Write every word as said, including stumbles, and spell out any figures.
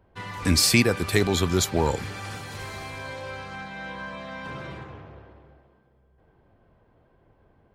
and seat at the tables of this world.